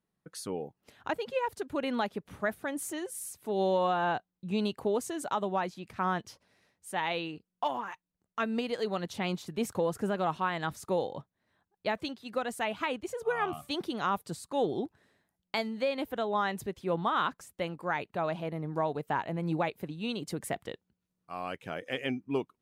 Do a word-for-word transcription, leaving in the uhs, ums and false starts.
Or I think you have to put in like your preferences for uh, uni courses. Otherwise, you can't say, oh, I, I immediately want to change to this course because I got a high enough score. I think you got to say, hey, this is where uh, I'm thinking after school. And then if it aligns with your marks, then great, go ahead and enroll with that. And then you wait for the uni to accept it. Oh, okay. And, and look,